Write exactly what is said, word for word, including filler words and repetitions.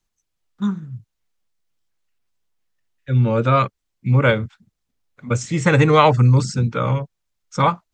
الموضوع مرعب. بس في سنتين وقعوا في النص انت اه. صح؟